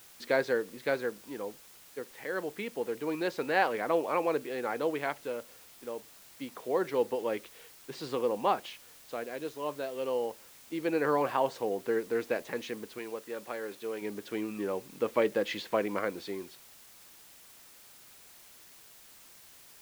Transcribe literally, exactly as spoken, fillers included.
these guys are these guys are you know they're terrible people. They're doing this and that. Like I don't I don't want to be. You know, I know we have to you know be cordial, but like this is a little much. So I, I just love that little. Even in her own household, there there's that tension between what the Empire is doing and between you know the fight that she's fighting behind the scenes.